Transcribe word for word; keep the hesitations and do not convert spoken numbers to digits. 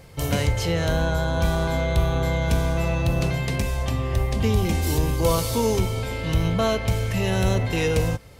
来这你有偌久毋捌听着